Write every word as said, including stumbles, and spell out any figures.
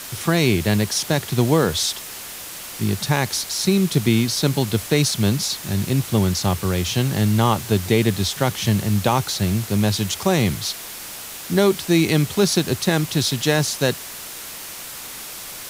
afraid and expect the worst. The attacks seem to be simple defacements, an influence operation, and not the data destruction and doxing the message claims. Note the implicit attempt to suggest that